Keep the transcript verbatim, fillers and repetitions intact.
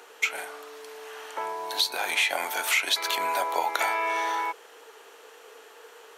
Zdaj się we wszystkim na Boga,